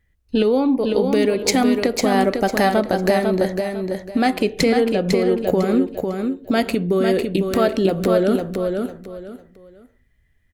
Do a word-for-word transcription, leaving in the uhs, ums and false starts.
Luwombo obedo cam tekwaro pa kaka baganda ma kitero labolo kwon ma kiboyo i pot labolo.